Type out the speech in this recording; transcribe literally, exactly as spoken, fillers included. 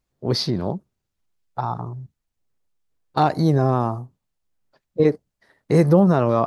美味しいの？ああ。あ、いいなぁ。え、え、どうなの？